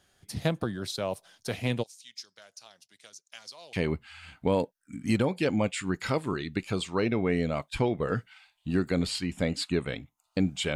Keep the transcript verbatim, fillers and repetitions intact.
temper yourself to handle future bad times, because as always. Okay, well, you don't get much recovery because right away in October, you're going to see Thanksgiving. And